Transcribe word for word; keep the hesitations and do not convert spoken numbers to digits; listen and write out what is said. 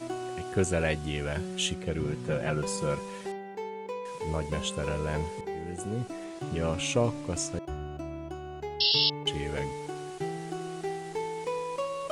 egy közel egy éve sikerült először nagymester ellen győzni. Ja, a sakk az évek